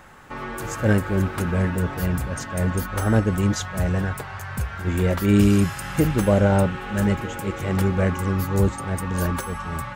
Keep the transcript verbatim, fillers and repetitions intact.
इस तरह के उनके बेड होते हैं, इनका स्टाइल जो पुराना कदीम स्टाइल है ना, तो ये अभी फिर दोबारा मैंने कुछ देखे हैं न्यू बेडरूम, वो इस तरह के डिज़ाइन होते हैं।